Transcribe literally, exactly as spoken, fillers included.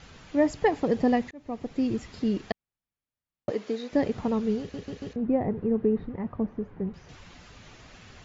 Respect for intellectual property is key for a digital economy, media and innovation ecosystems.